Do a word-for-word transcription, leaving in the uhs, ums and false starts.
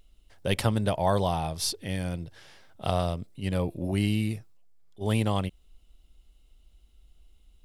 They come into our lives, and, um, you know, we lean on each